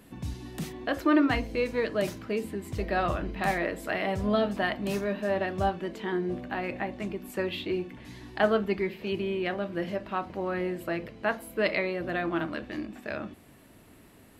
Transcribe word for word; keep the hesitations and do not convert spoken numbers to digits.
That's one of my favorite like places to go in Paris. I, I love that neighborhood. I love the tenth. I, I think it's so chic. I love the graffiti. I love the hip hop boys. Like, that's the area that I want to live in, so.